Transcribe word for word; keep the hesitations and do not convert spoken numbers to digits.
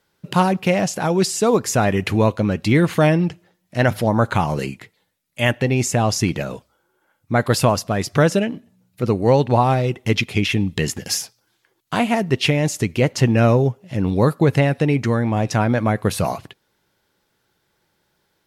podcast, I was so excited to welcome a dear friend and a former colleague, Anthony Salcedo, Microsoft's Vice President for the Worldwide Education Business. I had the chance to get to know and work with Anthony during my time at Microsoft.